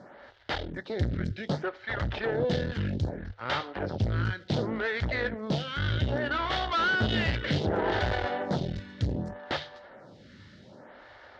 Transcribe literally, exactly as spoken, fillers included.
You can't predict the future. I'm just trying to make it mine. Oh, my.